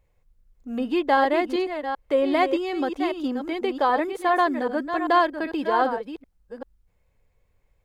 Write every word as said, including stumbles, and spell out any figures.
मिगी डर ऐ जे तेलै दियें मतियें कीमतें दे कारण साढ़ा नगद भंडार घटी जाग।